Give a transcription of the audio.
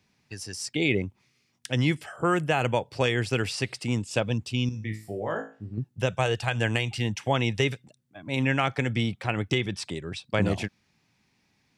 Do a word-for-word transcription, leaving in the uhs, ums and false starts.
is his skating. And you've heard that about players that are sixteen, seventeen before, mm-hmm. that by the time they're nineteen and twenty, they've, I mean, they're not going to be Connor McDavid skaters by no. nature.